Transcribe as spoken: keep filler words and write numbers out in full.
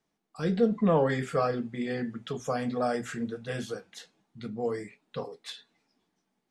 "I don't know if I'll be able to find life in the desert," the boy thought.